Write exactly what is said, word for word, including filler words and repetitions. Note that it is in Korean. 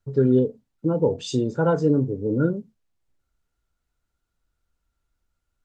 것들이 하나도 없이 사라지는 부분은